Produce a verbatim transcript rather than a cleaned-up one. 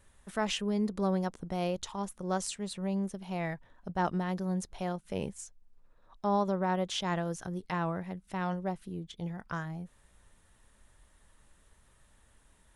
A fresh wind blowing up the bay tossed the lustrous rings of hair about Magdalen's pale face. All the routed shadows of the hour had found refuge in her eyes.